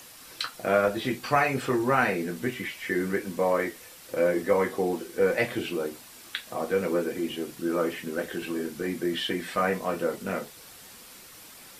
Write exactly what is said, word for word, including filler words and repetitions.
Uh, this is Praying for Rain, a British tune written by uh, a guy called uh, Eckersley. I don't know whether he's a relation of Eckersley of B B C fame, I don't know.